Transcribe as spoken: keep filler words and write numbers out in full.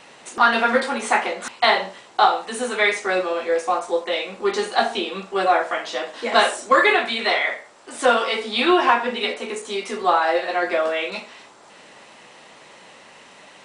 On November twenty-second, and um, this is a very spur of the moment irresponsible thing, which is a theme with our friendship, yes. But we're gonna be there. So if you happen to get tickets to YouTube Live and are going,